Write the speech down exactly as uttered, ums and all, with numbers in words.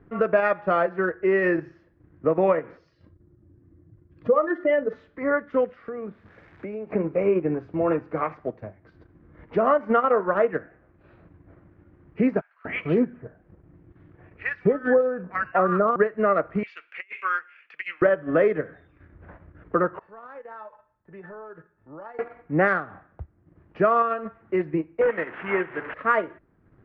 the baptizer is the voice. To understand the spiritual truth being conveyed in this morning's gospel text, John's not a writer. He's a preacher. His, His words are not, are not written on a piece of paper to be read later, but are cried out to be heard right now. John is the image. He is the type